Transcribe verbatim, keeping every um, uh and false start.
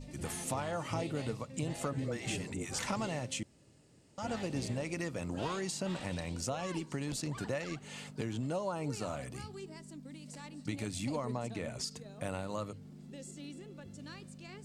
The fire hydrant of information is coming at you. A lot of it is negative and worrisome and anxiety-producing. Today, there's no anxiety because you are my guest, and I love it. This season, but tonight's guest